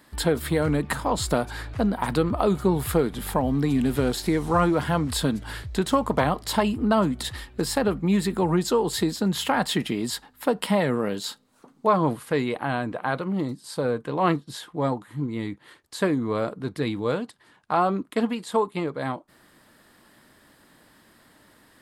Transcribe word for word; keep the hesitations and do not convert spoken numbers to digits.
to Fiona Costa and Adam Ogleford from the University of Roehampton to talk about Take Note, a set of musical resources and strategies for carers. Well, Fi and Adam, it's a delight to welcome you to uh, the D Word. I'm going to be talking about